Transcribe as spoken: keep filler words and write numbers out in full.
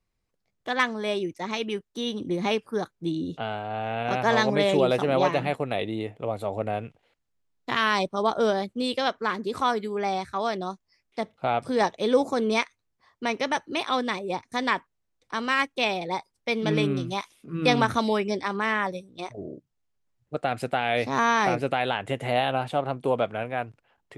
ก็ลังเลอยู่จะให้บิลกิ้งหรือให้เผือกดีอ่าแล้วก็ลังเลเขาก็ไม่ชัวอยู่ร์แล้วใช่ไหมสองอย่าง ว่าจะให้คนไหนดีระหว่างสองคนนั้นใช่เพราะว่าเออนี่ก็แบบหลานที่คอยดูแลเขาอะเนาะแต่ครับเผือกไอ้ลูกคนเนี้ยมันก็แบบไม่เอาไหนอะขนาดอาม่าแก่และเป็นมะเร็อืมงอย่างเงี้ยอืมยังมาขโมยเงินอาม่าอะไรอย่างเงี้ยโอ้ก็ตามสไตล์ใช่ตามสไตล์หลานแท้ๆนะชอบทำตัวแบบนั้นกัน